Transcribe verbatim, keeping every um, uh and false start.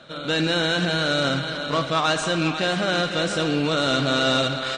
بناها رفع سمكها فسواها